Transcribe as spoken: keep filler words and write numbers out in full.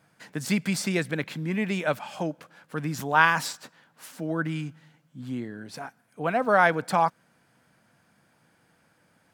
that Z P C has been a community of hope for these last forty years. Whenever I would talk